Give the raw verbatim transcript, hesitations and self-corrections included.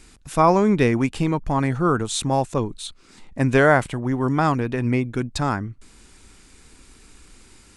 The following day we came upon a herd of small thoats, and thereafter we were mounted and made good time.